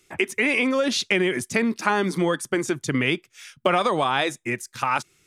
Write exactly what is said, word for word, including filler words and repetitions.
It's in English and it was ten times more expensive to make, but otherwise it's cost